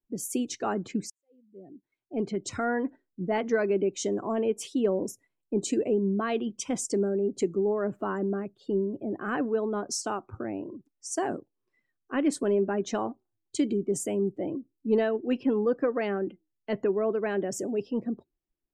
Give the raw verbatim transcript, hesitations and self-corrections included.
beseech God to save them and to turn that drug addiction on its heels into a mighty testimony to glorify my King, and I will not stop praying. So I just want to invite y'all to do the same thing. You know, we can look around at the world around us and we can complain